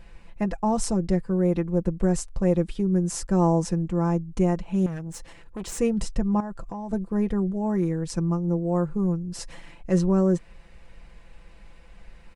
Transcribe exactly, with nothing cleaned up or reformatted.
and also decorated with a breastplate of human skulls and dried dead hands, which seemed to mark all the greater warriors among the Warhoons, as well as